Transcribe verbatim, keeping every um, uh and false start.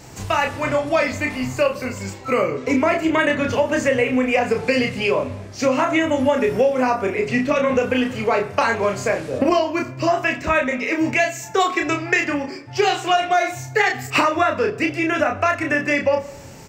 Back when a white sticky substance is thrown. A mighty miner goes opposite lane when he has ability on. So have you ever wondered what would happen if you turn on the ability right bang on center? Well, with perfect timing, it will get stuck in the middle, just like my steps. However, did you know that back in the day, Bob